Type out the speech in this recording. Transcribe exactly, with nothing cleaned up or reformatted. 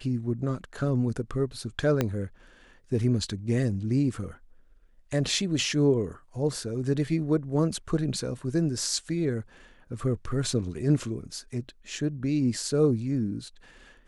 he would not come with the purpose of telling her that he must again leave her. And she was sure, also, that if he would once put himself within the sphere of her personal influence, it should be so used